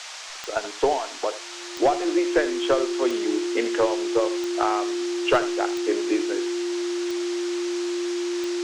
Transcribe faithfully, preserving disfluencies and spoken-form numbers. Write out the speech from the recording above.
and so on. But what is essential for you in terms of um, transacting business?